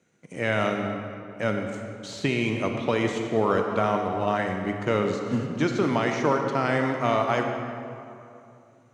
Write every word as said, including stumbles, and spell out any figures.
and and seeing a place for it down the line, because mm-hmm. just in my short time, uh, I've